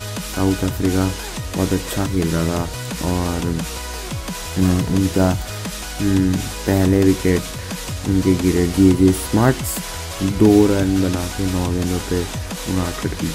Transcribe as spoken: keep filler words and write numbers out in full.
south Africa बहुत अच्छा खेल रहा था और उनका पहले विकेट उनके गिरे जे जे स्मार्ट्स दो रन बना के नौ गेंदों पे उनसठ की